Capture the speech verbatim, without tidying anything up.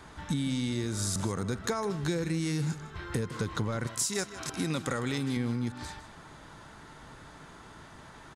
из города Калгари. Это квартет, и направление у них